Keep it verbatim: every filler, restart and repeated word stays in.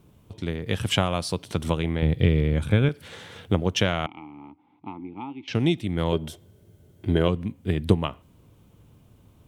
לאיך אפשר לעשות את הדברים אחרת, למרות שהאמירה הראשונית היא מאוד, מאוד דומה.